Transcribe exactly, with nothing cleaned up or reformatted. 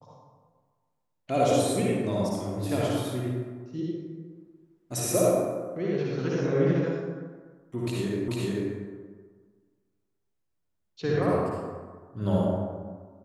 Ah, la chauve-souris? Non, c'est pas un mammifère, la chauve-souris. Si. Ah, c'est ça? Oui, la chauve-souris, c'est un mammifère. Ok, ok. Tu sais D'accord. pas? Non.